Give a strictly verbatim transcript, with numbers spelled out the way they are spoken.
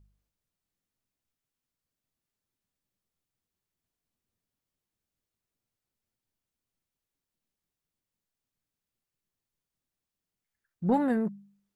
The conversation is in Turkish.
Bu mümkün.